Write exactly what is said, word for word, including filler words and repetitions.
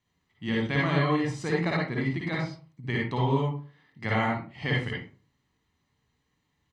Y el tema de hoy es seis características de todo gran jefe.